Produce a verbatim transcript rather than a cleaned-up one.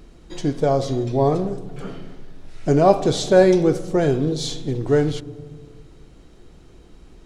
two thousand one, and after staying with friends in Gren's